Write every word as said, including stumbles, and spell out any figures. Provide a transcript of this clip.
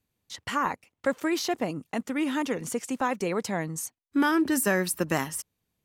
pack for free shipping and three sixty-five day returns. Mom deserves the best,